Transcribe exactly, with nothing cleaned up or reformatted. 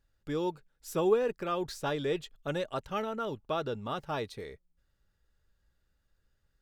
ઉપયોગ sauerkraut silage અને અથાણાંના ઉત્પાદનમાં થાય છે.